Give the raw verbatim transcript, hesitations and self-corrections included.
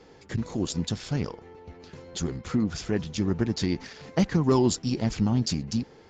can cause them to fail. To improve thread durability, Echo Rolls E F ninety Deep